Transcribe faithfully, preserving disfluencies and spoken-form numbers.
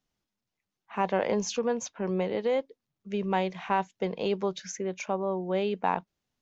Had our instruments permitted it, we might have been able to see the trouble way back.